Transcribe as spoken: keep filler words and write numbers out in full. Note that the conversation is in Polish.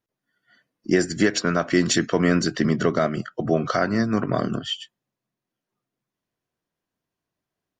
Jest wieczne napięcie pomiędzy tymi drogami, obłąkanie, normalność.